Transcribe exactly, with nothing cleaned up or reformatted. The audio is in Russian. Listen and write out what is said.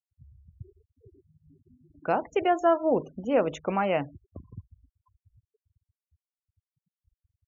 Как тебя зовут, девочка моя?